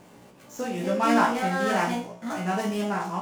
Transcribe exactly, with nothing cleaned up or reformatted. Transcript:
So you don't mind lah, candy lah, another name lah hor.